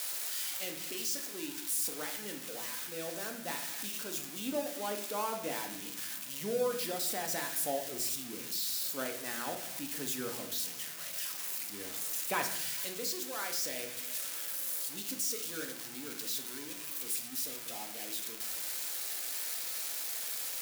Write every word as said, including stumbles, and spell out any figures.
and basically threaten and blackmail them that because we don't like Dog Daddy, you're just as at fault as he is right now because you're hosting it right now. Yeah. Guys, and this is where I say, we could sit here and agree or disagree if you think Dog Daddy's a good